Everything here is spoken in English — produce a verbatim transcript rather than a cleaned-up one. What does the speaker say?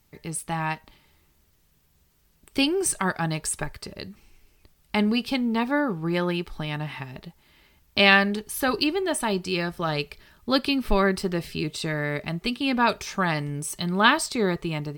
is that things are unexpected and we can never really plan ahead. And so even this idea of like looking forward to the future and thinking about trends, and last year at the end of